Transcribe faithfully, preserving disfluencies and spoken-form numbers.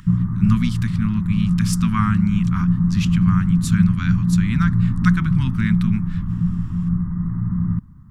nových technologií, testování a zjišťování, co je nového, co je jinak, tak abych mohl klientům